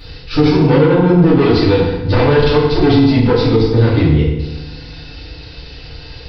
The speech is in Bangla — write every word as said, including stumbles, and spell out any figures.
শ্বশুর মনোরঞ্জন দিয়ে বলেছিলেন জামাইয়ের সবচেয়ে বেশি চিন্তা ছিল স্নেহাকে নিয়ে।